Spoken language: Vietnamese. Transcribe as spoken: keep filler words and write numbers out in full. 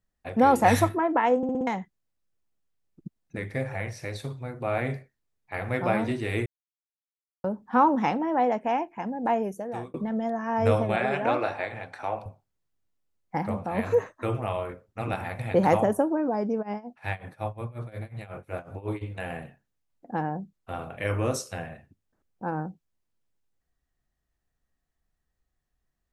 Nó sản xuất máy bay nha. Thì cái hãng sản xuất máy bay, hãng máy bay Ờ, chứ gì. ừ. Không, hãng máy bay là khác, hãng máy bay thì sẽ là Tôi Vietnam Airlines No hay là gì má, đó đó. là hãng hàng không. Hãng hàng Còn không. hãng, đúng rồi, nó là hãng Thì hàng hãng sản không. xuất máy bay đi ba. Hàng không với máy bay khác nhau là Boeing nè, Ờ, ờ, Airbus nè. ờ.